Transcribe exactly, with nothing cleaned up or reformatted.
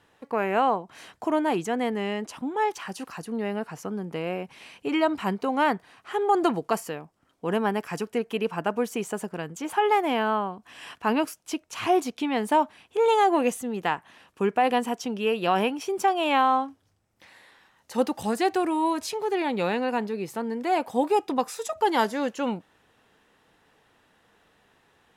거예요. 코로나 이전에는 정말 자주 가족 여행을 갔었는데 일 년 반 동안 한 번도 못 갔어요. 오랜만에 가족들끼리 받아볼 수 있어서 그런지 설레네요. 방역수칙 잘 지키면서 힐링하고 오겠습니다. 볼빨간 사춘기에 여행 신청해요. 저도 거제도로 친구들이랑 여행을 간 적이 있었는데 거기에 또 막 수족관이 아주 좀